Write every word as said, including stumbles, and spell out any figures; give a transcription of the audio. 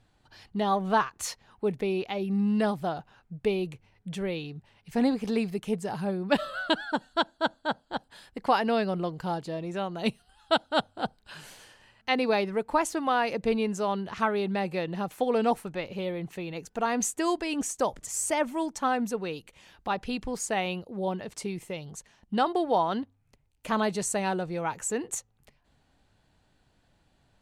Now that would be another big dream. If only we could leave the kids at home. They're quite annoying on long car journeys, aren't they? Anyway, the requests for my opinions on Harry and Meghan have fallen off a bit here in Phoenix, but I am still being stopped several times a week by people saying one of two things. Number one, can I just say I love your accent?